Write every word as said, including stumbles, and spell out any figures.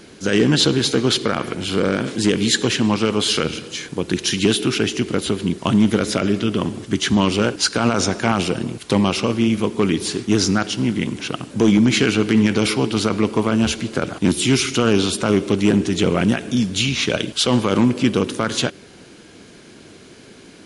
Zdajemy sobie z tego sprawę, że zjawisko się może rozszerzyć, bo tych trzydziestu sześciu pracowników, oni wracali do domu. Być może skala zakażeń w Tomaszowie i w okolicy jest znacznie większa. Boimy się, żeby nie doszło do zablokowania szpitala. Więc już wczoraj zostały podjęte działania i dzisiaj są warunki do otwarcia